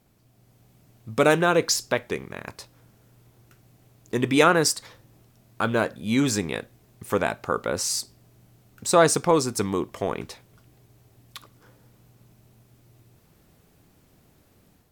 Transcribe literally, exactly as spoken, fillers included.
But I'm not expecting that. And to be honest, I'm not using it for that purpose, so I suppose it's a moot point.